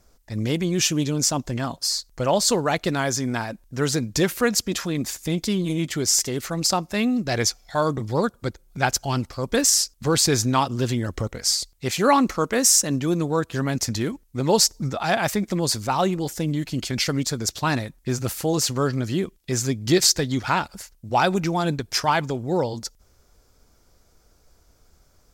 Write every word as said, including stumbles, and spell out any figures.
then maybe you should be doing something else. But also recognizing that there's a difference between thinking you need to escape from something that is hard work, but that's on purpose, versus not living your purpose. If you're on purpose and doing the work you're meant to do, the most, I think the most valuable thing you can contribute to this planet is the fullest version of you, is the gifts that you have. Why would you want to deprive the world